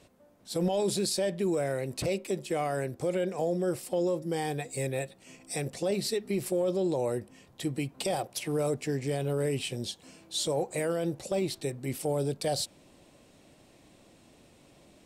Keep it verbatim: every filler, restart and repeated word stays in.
So Moses said to Aaron, "Take a jar and put an omer full of manna in it and place it before the Lord to be kept throughout your generations." So Aaron placed it before the testimony.